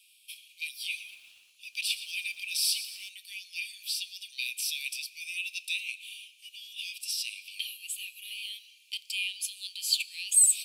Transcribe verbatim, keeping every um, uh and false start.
About you? I bet you wind up in a secret underground lair of some other mad scientist by the end of the day, and I'll have to save you. Oh, is that what I am? A damsel in distress?